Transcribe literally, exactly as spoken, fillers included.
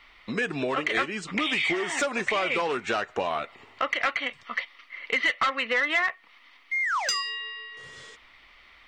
Mid-morning okay, eighties okay. movie quiz seventy-five dollars okay. jackpot. Okay, okay, okay. Is it, are we there yet?